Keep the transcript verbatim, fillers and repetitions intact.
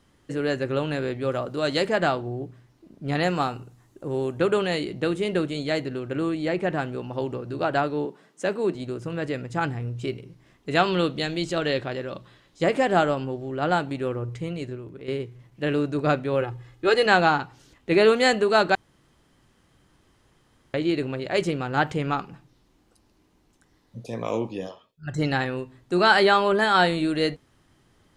ဆိုတဲ့စကားလုံးနဲ့ပဲပြောတာသူကရိုက်ခတ်တာကိုညာထဲမှာဟိုဒုတ်ဒုတ်နဲ့ဒုတ်ချင်းဒုတ်ချင်းရိုက်တယ်လို့ဒီလိုရိုက်ခတ်တာမျိုးမဟုတ်တော့သူကဒါကိုစက်ကူကြီးလို့ဆုံးဖြတ်ချက်မချနိုင်ဘူးဖြစ်နေတယ်ဒါကြောင့်မလို့ပြန်ပြီးလျှောက်တဲ့အခါကျတော့ရိုက်ခတ်တာတော့မဟုတ်ဘူးလာလာပြီးတော့ထင်းနေသလိုပဲဒါလို့သူကပြောတာပြောချင်တာကတကယ်လို့မြန်သူကအဲ့ဒီတကမကြီးအဲ့ချိန်မှာလာထင်မှမလားမထင်ပါဘူးဗျာမထင်နိုင်ဘူးသူကအယောင်ကိုလှမ်းအာရုံယူတယ်